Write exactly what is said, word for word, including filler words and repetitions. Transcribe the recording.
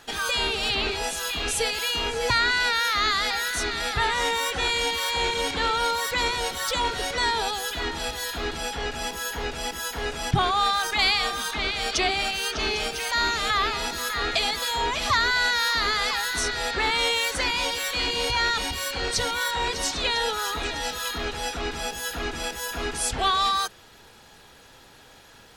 This city lights burning orange and blue, pouring, draining light in their hearts, raising me up towards you. Swamp.